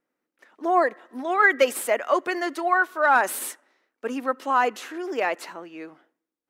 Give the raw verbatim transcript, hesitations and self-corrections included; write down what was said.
"Lord, Lord," they said, "open the door for us." But he replied, "Truly I tell you,